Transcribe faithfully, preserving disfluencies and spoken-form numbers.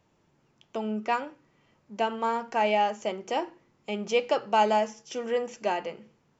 Tongkang Dhammakaya Centre and Jacob Ballas Children's Garden